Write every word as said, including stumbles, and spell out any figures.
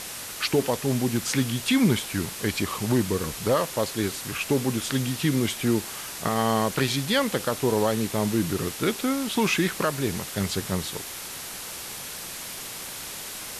Что потом будет с легитимностью этих выборов, да, впоследствии, что будет с легитимностью а, президента, которого они там выберут, это, слушай, их проблема, в конце концов.